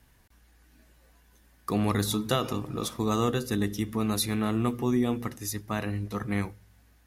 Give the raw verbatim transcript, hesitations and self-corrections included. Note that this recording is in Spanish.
Como resultado, los jugadores del equipo nacional no podían participar en el torneo.